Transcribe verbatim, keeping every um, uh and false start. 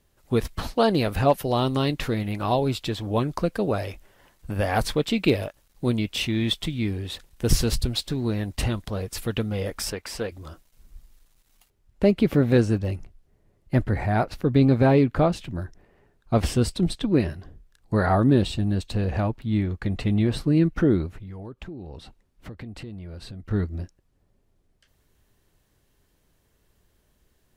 with plenty of helpful online training always just one click away. That's what you get when you choose to use the Systems to Win templates for DMAIC Six Sigma. Thank you for visiting, and perhaps for being a valued customer of Systems to Win, where our mission is to help you continuously improve your tools for continuous improvement.